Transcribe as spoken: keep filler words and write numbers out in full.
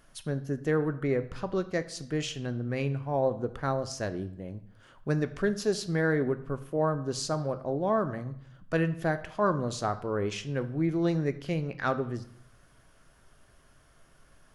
announcement that there would be a public exhibition in the main hall of the palace that evening, when the Princess Mary would perform the somewhat alarming, but in fact harmless operation of wheedling the king out of his